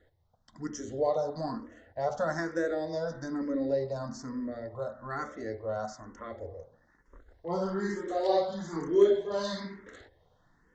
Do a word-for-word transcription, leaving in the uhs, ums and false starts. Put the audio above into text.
which is what I want. After I have that on there, then I'm going to lay down some uh, raffia grass on top of it. One of the reasons I like using a wood frame